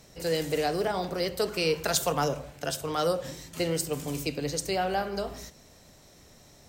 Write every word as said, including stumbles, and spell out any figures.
De envergadura, un proyecto que transformador, transformador de nuestro municipio. Les estoy hablando